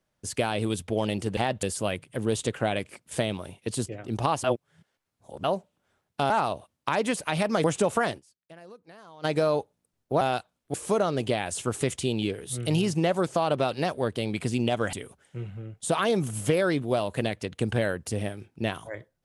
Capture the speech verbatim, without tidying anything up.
this guy who was born into the, had this like aristocratic family. It's just yeah. impossible. Well, uh, wow. I just, I had my, we're still friends. And I look now and I go, well, uh, foot on the gas for fifteen years. Mm-hmm. And he's never thought about networking because he never had to. Mm-hmm. So I am very well connected compared to him now. Right.